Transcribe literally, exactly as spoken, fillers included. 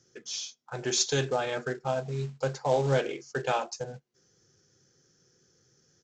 language understood by everybody, but already forgotten.